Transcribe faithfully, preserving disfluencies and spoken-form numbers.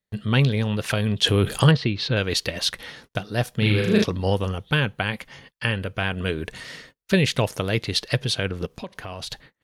mainly on the phone to an I T service desk that left me with little more than a bad back and a bad mood. Finished off the latest episode of the podcast